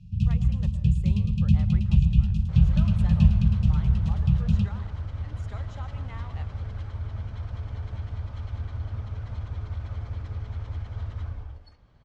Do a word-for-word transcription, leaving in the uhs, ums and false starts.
Pricing that's the same for every customer. So don't settle. Find Market First Drive and start shopping now at